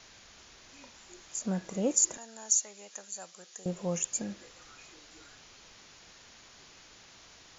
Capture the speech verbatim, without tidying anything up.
смотреть страна советов забытые вожди